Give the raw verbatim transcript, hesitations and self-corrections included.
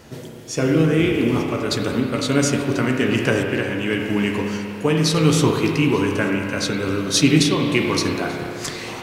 Se habló de unas cuatrocientas mil personas justamente en listas de espera a nivel público. ¿Cuáles son los objetivos de esta administración? ¿De reducir eso? ¿En qué porcentaje?